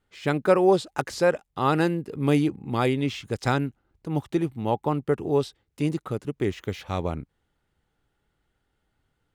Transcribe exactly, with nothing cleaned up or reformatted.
شنکر اوس اکثر آنند مئی مایہ نِش گژھان تہٕ مختلف موقعن پٮ۪ٹھ اوس تہنٛدِ خٲطرٕ پیشکش ہاوان۔